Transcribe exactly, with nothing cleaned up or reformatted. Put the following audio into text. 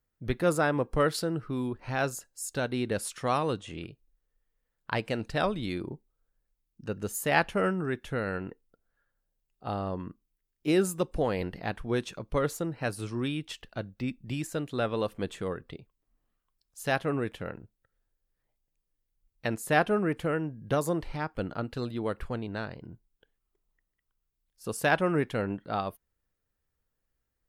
Because I'm a person who has studied astrology, I can tell you that the Saturn return um, is the point at which a person has reached a de- decent level of maturity. Saturn return. And Saturn return doesn't happen until you are twenty-nine. So Saturn return, uh,